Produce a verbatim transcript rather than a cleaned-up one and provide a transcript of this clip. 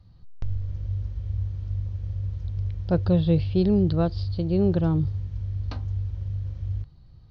покажи фильм двадцать один грамм